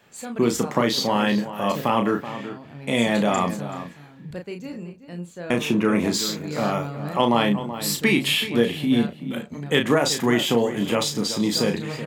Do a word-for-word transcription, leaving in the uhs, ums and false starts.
who is the Priceline uh, founder, and um, but they didn't, and so mentioned during his uh, online speech that he addressed racial injustice, and he said,